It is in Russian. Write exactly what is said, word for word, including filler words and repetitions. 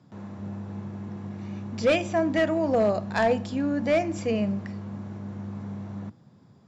Джейсон Деруло, ай кью Dancing.